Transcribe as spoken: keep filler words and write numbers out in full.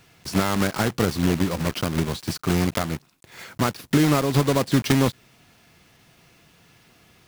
známe aj pre zmluvy o mlčanlivosti s klientami. Mať vplyv na rozhodovaciu činnosť